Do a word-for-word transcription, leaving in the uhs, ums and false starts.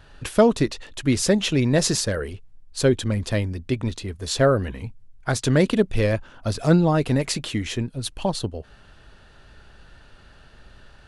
and felt it to be essentially necessary, so to maintain the dignity of the ceremony, as to make it appear as unlike an execution as possible.